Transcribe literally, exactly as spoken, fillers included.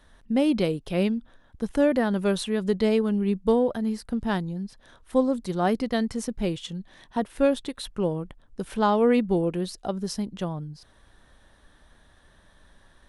May Day came, the third anniversary of the day when Ribot and his companions, full of delighted anticipation, had first explored the flowery borders of the Saint John's.